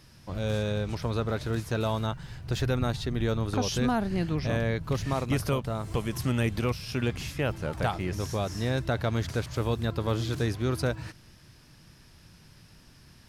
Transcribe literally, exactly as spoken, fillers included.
e, muszą zebrać rodzice Leona, to siedemnaście milionów złotych. Koszmarnie dużo. E, koszmarna jest to, kwota. Powiedzmy, najdroższy lek świata. Taki tak, jest. Dokładnie. Taka myśl też przewodnia towarzyszy tej zbiórce.